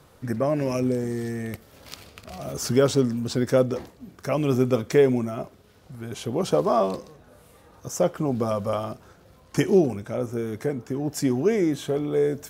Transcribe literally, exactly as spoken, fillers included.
דיברנו על הסוגיה של מה שנקרא, קראנו לזה דרכי אמונה, ושבוע שעבר עסקנו בתיאור, נקרא לזה, כן, תיאור ציורי של